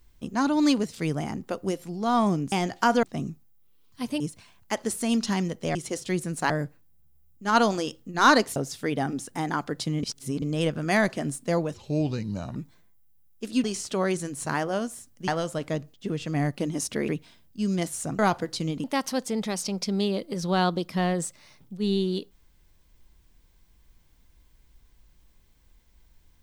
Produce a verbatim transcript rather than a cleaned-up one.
not only with free land, but with loans and other things. I think at the same time that there are these histories inside are not only not exposed freedoms and opportunities to Native Americans, they're withholding them. If you these stories in silos, silos like a Jewish American history, you miss some opportunity. That's what's interesting to me as well, because we